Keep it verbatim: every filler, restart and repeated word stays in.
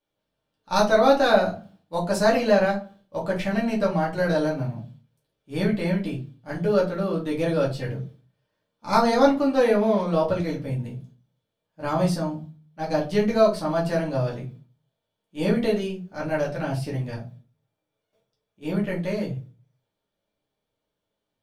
ఆ తర్వాత ఒక్కసారి ఇలారా, ఒక క్షణం నీతో మాట్లాడాలన్నాను. ఏమిటి ఏమిటి అంటూ అతడు దగ్గరగా వచ్చాడు. ఆమె ఏమనుకుందో ఏమో లోపలికి వెళ్ళిపోయింది. రామేశం, నాకు అర్జెంటుగా ఒక సమాచారం కావాలి. ఏమిటది అన్నాడు అతను ఆశ్చర్యంగా. ఏమిటంటే